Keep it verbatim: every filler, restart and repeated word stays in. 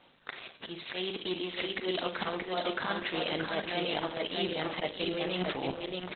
He said it is it will account for the country and that many of the events had been meaningful.